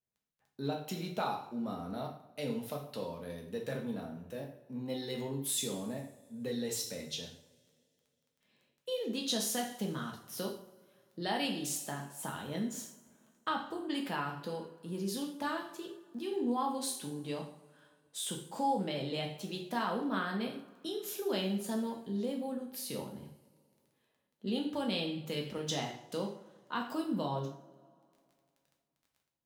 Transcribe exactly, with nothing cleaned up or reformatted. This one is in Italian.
L'attività umana è un fattore determinante nell'evoluzione delle specie. Il diciassette marzo la rivista Science ha pubblicato i risultati di un nuovo studio su come le attività umane influenzano l'evoluzione. L'imponente progetto ha coinvolto